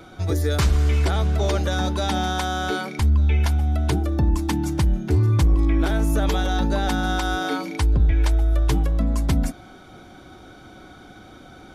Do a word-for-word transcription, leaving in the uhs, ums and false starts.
Musya nakondaga nansamalaga